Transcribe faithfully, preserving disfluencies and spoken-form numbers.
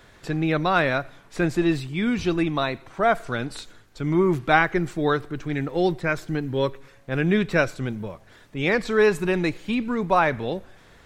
to Nehemiah, since it is usually my preference to move back and forth between an Old Testament book and a New Testament book. The answer is that in the Hebrew Bible,